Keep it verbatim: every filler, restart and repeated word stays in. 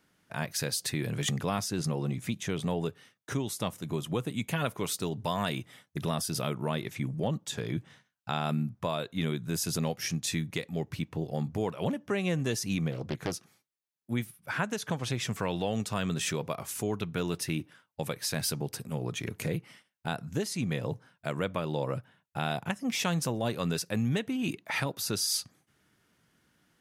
access to Envision glasses and all the new features and all the cool stuff that goes with it. You can, of course, still buy the glasses outright if you want to, um, but you know this is an option to get more people on board. I want to bring in this email because we've had this conversation for a long time on the show about affordability of accessible technology, okay? Uh, this email, uh, read by Laura, uh, I think shines a light on this and maybe helps us